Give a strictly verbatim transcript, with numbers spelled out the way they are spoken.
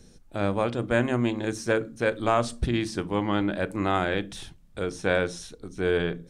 Uh, Walter Benjamin is that, that last piece, A Woman at Night, uh, says the